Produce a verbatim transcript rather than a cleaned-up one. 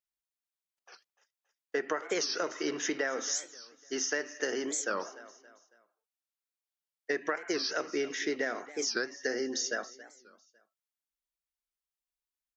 A practice of infidels, he said to himself. A practice of infidels, he said to himself.